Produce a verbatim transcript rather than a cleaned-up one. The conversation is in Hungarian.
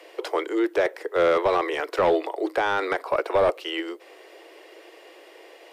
otthon ültek valamilyen trauma után, meghalt valakiük,